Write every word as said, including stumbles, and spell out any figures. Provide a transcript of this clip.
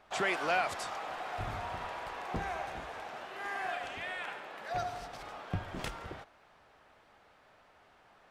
Straight left.